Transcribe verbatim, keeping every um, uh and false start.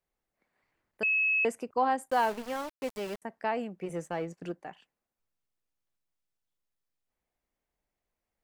Es que cojas tu avión, que llegues acá y empieces a disfrutar.